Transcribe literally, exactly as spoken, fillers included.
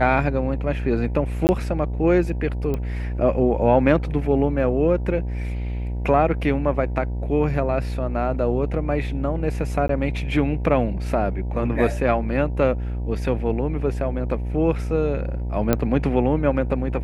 carga muito mais peso. Então força é uma coisa e pertur... o, o aumento do volume é outra. Claro que uma vai estar correlacionada à outra, mas não necessariamente de um para um, sabe? Quando é. você aumenta o seu volume, você aumenta a força, aumenta muito o volume, aumenta muito a